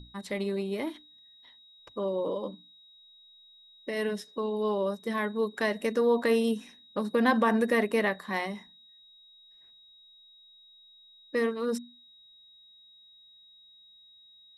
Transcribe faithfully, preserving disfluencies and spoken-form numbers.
चढ़ी हुई है। तो फिर उसको वो झाड़ फूक करके तो वो कहीं उसको ना बंद करके रखा है। फिर वो